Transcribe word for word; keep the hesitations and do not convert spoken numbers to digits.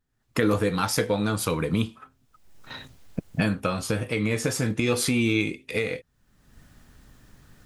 que los demás se pongan sobre mí. Entonces, en ese sentido, sí, eh,